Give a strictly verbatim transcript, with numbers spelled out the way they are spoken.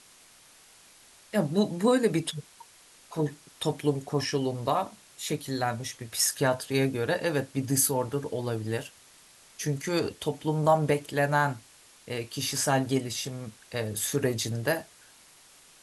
Ya, bu böyle bir to ko toplum koşulunda şekillenmiş bir psikiyatriye göre evet, bir disorder olabilir. Çünkü toplumdan beklenen, eee, kişisel gelişim, eee, sürecinde